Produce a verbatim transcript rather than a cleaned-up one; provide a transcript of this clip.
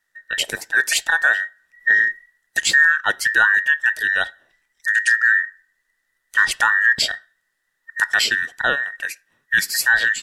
Что в этой продаже? Почему от тебя идут, например? А что лучше? Отношения, правильно? То есть, если сложишь